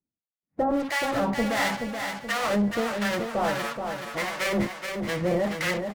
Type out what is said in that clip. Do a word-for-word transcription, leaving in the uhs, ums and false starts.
Some kind of that, that was so nice, and then, and then,